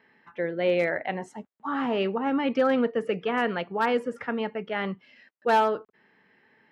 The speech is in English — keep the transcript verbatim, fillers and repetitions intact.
after layer. And it's like, why? Why am I dealing with this again? Like, why is this coming up again? Well,